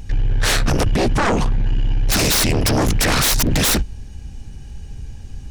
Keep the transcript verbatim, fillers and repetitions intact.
and the people, they seem to have just disappeared.